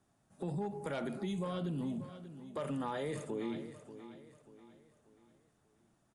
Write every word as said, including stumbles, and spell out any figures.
ਉਹ ਪ੍ਰਗਤੀਵਾਦ ਨੂੰ ਪਰਨਾਏ ਹੋਏ